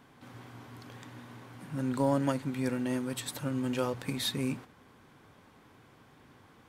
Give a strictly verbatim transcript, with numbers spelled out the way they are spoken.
and then go on my computer name, which is Tarun Manjal P C,